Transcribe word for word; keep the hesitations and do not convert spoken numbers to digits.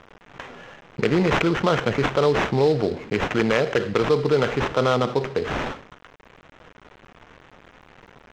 Nevím, jestli už máš nachystanou smlouvu. Jestli ne, tak brzo bude nachystaná na podpis.